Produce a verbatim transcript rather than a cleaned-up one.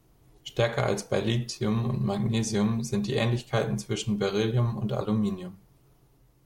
Stärker als bei Lithium und Magnesium sind die Ähnlichkeiten zwischen Beryllium und Aluminium.